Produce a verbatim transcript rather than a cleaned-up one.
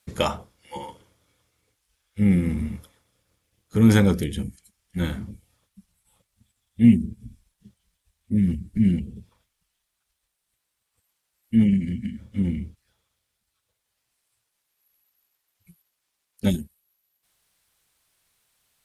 그러니까, 뭐, 음, 그런 생각들 좀. 네. 음, 음, 음, 음, 음, 음, 음. 네.